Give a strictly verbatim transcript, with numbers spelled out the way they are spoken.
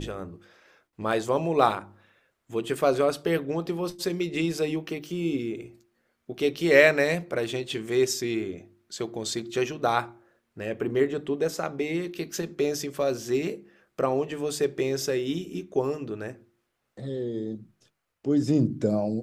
planejando. Mas vamos lá. Vou te fazer umas perguntas e você me diz aí o que que, o que que é, né? Pra gente ver se, se eu consigo te ajudar, né? Primeiro de tudo é saber o que que você pensa em fazer, para onde você pensa ir e quando, né? Pois então,